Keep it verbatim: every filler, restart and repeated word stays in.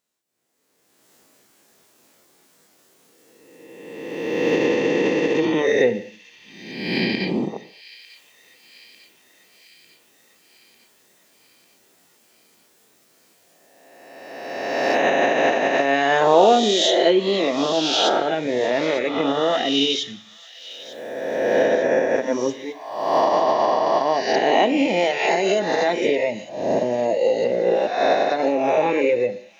هو أي هو مسخرة من العلم، ولكن هو أنيميشن. فاهم قصدي؟ أنمي هي الحاجة بتاعت اليابان، بتاع اليابان.